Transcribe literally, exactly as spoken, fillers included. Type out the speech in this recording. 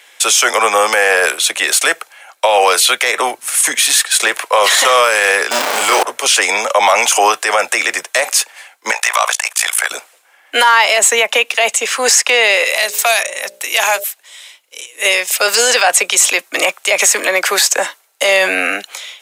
så synger du noget med, så giver jeg slip, og så gav du fysisk slip, og så øh, lå du på scenen, og mange troede, det var en del af dit act, men det var vist ikke tilfældet. Nej, altså jeg kan ikke rigtig huske, at, for, at jeg har øh, fået at vide, at det var til at give slip, men jeg, jeg kan simpelthen ikke huske det. Øhm,